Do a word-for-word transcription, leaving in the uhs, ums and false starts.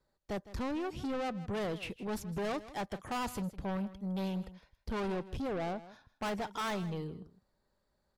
The Toyohira Bridge was built at the crossing point named Toyopira by the Ainu.